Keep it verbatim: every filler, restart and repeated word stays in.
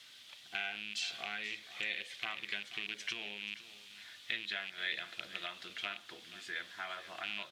and I hear it's apparently going to be withdrawn in January and put in the London Transport Museum. However, I'm not